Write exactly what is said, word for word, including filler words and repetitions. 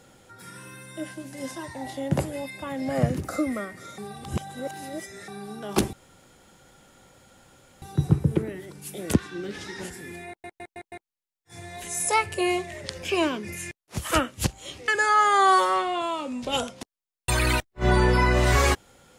If you do second chance, you'll find my Akuma. No. Right, and look, she doesn't. Second chance. Ha! And um.